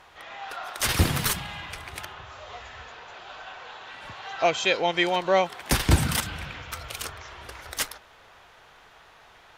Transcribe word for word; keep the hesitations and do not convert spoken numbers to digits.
Oh shit, one v one, bro.